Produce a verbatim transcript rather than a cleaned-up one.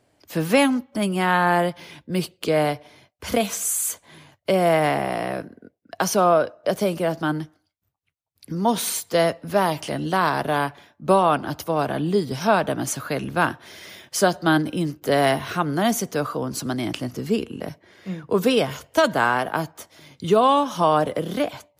förväntningar, mycket press. Eh, alltså jag tänker att man måste verkligen lära barn att vara lyhörda med sig själva. Så att man inte hamnar i en situation som man egentligen inte vill. Mm. Och veta där att jag har rätt